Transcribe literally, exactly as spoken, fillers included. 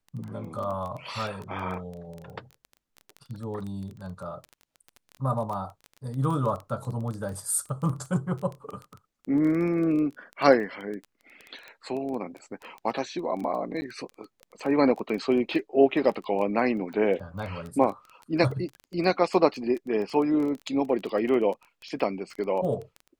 なんか、はい、もう、非常になんか、まあまあまあ、いろいろあった子供時代です。本当にもう。うーん、はいはい。そうなんですね。私はまあね、そ幸いなことにそういうけ大怪我とかはないので、いや、ない方がいいですまか。あ、田舎、い田舎育ちで、でそういう木登りとかいろいろしてたんですけど、ほ